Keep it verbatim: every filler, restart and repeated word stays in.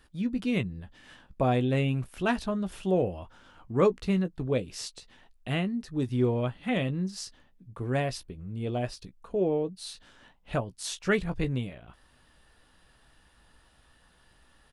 You begin by laying flat on the floor, roped in at the waist, and with your hands grasping the elastic cords held straight up in the air.